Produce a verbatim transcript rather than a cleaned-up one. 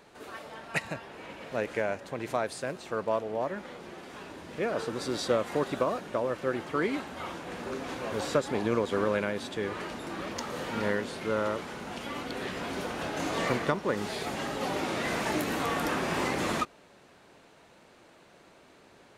like uh, twenty-five cents for a bottle of water. Yeah, so this is uh, forty baht, one dollar thirty-three. The sesame noodles are really nice too. And there's the shrimp dumplings.